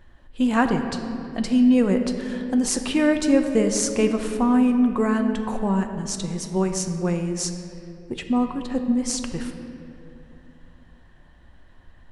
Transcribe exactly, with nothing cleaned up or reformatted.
He had it, and he knew it, and the security of this gave a fine, grand quietness to his voice and ways, which Margaret had missed before.